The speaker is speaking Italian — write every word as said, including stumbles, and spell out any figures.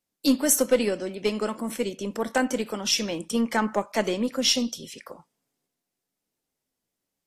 In questo periodo gli vengono conferiti importanti riconoscimenti in campo accademico e scientifico.